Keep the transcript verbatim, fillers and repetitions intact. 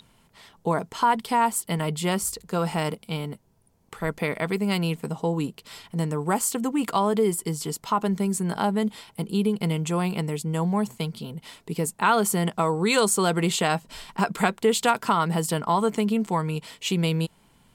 or a podcast, and I just go ahead and prepare everything I need for the whole week. And then the rest of the week, all it is is just popping things in the oven and eating and enjoying, and there's no more thinking, because Allison, a real celebrity chef at prep dish dot com, has done all the thinking for me. She made me